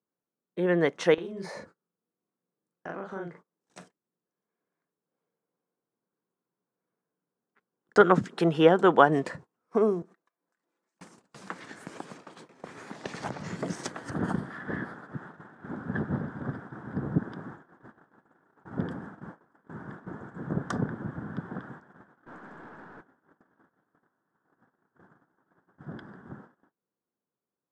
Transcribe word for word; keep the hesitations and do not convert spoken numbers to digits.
Even the trains, everything. Don't know if you can hear the wind. Hmm.